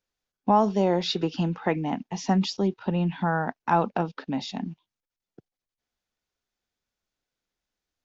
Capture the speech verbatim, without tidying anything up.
While there she became pregnant, essentially putting her out of commission.